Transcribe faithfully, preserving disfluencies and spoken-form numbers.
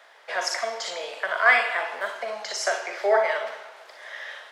has come to me, and I have nothing to set before him.